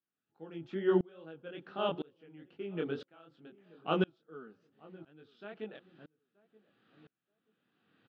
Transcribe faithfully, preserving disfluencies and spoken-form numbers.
according to your will, have been accomplished, and your kingdom is consummate on this earth. And the second